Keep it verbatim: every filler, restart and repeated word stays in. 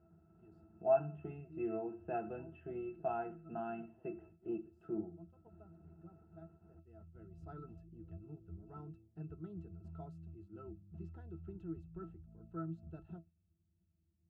one three zero seven three five nine six eight two. On top of that, because of the fact that they are very silent, you can move them around and the maintenance cost is low. This kind of printer is perfect for firms that have